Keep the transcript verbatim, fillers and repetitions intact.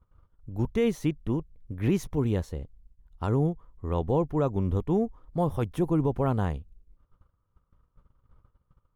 গোটেই ছীটটোত গ্ৰীজ পৰি আছে আৰু ৰবৰ পোৰা গোন্ধটো মই সহ্য কৰিব পৰা নাই।